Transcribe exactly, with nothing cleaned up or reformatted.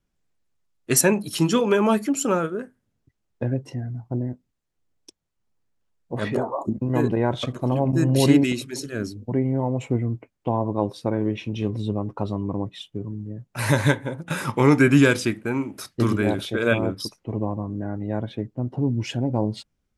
E sen ikinci olmaya mahkumsun abi. Evet yani hani of Ya ya bu bilmiyorum da abi gerçekten ama kulüpte bir şey Mourinho, değişmesi lazım. Mourinho ama sözüm tuttu abi Galatasaray'a beşinci yıldızı ben kazandırmak istiyorum diye. Onu dedi gerçekten Dedi tutturdu herif. gerçekten Helal evet olsun. tutturdu adam yani gerçekten. Tabii bu sene Galatasaray